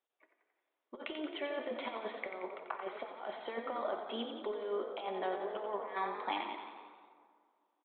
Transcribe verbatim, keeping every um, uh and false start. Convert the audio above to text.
Looking through the telescope, I saw a circle of deep blue and their little round planets.